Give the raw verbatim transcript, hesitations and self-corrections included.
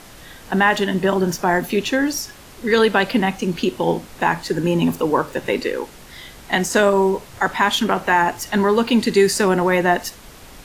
imagine and build inspired futures, really by connecting people back to the meaning of the work that they do. And so are passionate about that, and we're looking to do so in a way that